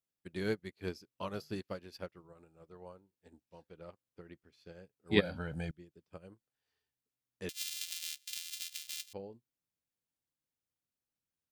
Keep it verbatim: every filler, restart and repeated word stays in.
to do it because honestly, if I just have to run another one and bump it up thirty percent or yeah. whatever it may be at the time, it's cold.